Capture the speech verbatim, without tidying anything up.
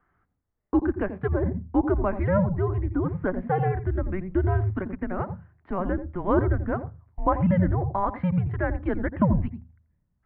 ఒక కస్టమర్ ఒక మహిళా ఉద్యోగినితో సరసాలాడుతున్న మెక్డొనాల్డ్స్ ప్రకటన చాలా దారుణంగా మహిళలను ఆక్షేపించడానికి అన్నట్లు ఉంది.